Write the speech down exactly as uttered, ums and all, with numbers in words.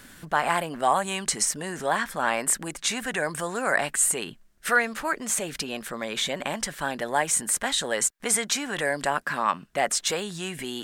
by adding volume to smooth laugh lines with Juvederm Volure X C. For important safety information and to find a licensed specialist, visit Juvederm dot com. That's J U V